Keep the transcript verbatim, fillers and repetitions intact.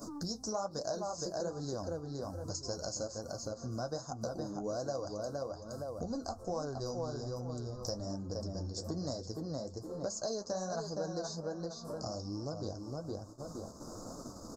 بيطلع بألف فكرة باليوم، بس للأسف للأسف ما بيحقق ولا ولا واحد. ومن أقوال اليومية تنين بدي بلش بالنادي بالنادي بس أي تنين راح يبلش؟ الله بيعرف الله بيعرف